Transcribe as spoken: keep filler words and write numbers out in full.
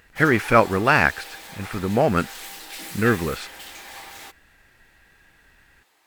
Harry felt relaxed and, for the moment, nerveless.